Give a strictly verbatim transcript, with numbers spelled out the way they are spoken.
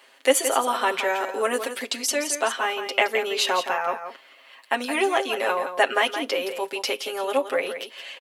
This is Alejandra, one of the producers behind Every Knee Shall Bow. I'm here to let you know that Mike and Dave will be taking a little break.